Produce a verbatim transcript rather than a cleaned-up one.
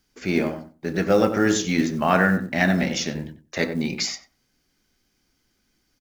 feel, the developers used modern animation techniques.